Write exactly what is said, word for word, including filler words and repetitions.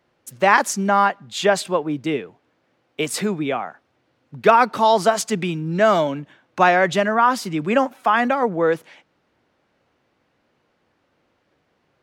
That's not just what we do. It's who we are. God calls us to be known by our generosity. We don't find our worth